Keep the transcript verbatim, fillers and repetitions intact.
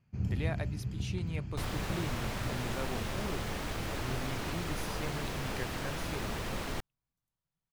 Для обеспечения поступления на низовом уровне мы внедрили схему интерфинансирования.